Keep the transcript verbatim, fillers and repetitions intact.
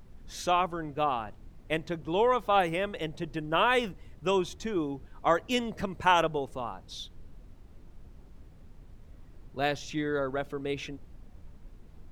sovereign God. And to glorify Him and to deny those two are incompatible thoughts. Last year, our Reformation